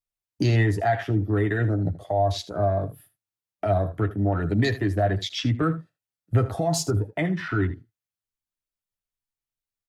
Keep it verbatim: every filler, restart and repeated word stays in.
is actually greater than the cost of uh, brick and mortar. The myth is that it's cheaper. The cost of entry